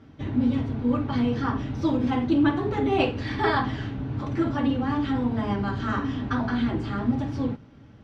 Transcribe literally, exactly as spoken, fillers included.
ไม่อยากจะพูดไปค่ะสูตรการกินมาตั้งแต่เด็กค่ะคือพอดีว่าทางโรงแรมอะค่ะเอาอาหารช้างมาจากสูตร